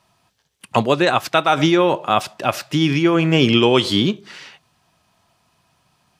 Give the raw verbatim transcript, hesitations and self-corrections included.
Οπότε αυτά τα δύο, αυ, αυτοί οι δύο είναι οι λόγοι